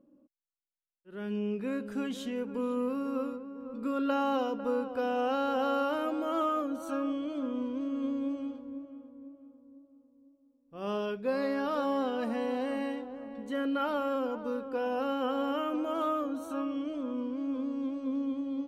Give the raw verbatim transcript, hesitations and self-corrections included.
रंग खुशबू गुलाब का मौसम आ गया है, जनाब का मौसम।